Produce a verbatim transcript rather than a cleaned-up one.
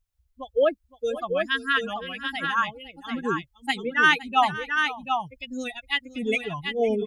บอกโอ๊ยเกินสองร้อยห้าสิบห้าน้องก็ใส่ได้ใส่ไม่ได้ใส่ไม่ได้อีดอกไม่ได้อีดอกเป็นกระเทยแอปแอดจะกินเล็กหรองง